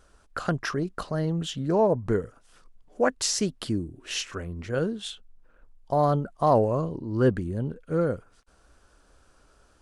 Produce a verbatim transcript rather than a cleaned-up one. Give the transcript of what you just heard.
country claims your birth. What seek you, strangers, on our Libyan earth?